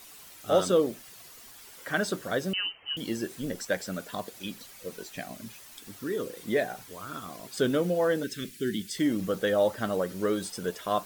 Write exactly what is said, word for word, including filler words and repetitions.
Um, also, kind of surprising, is it Phoenix deck's in the top eight of this challenge. Really? Yeah. Wow. So no more in the top thirty-two, but they all kind of like rose to the top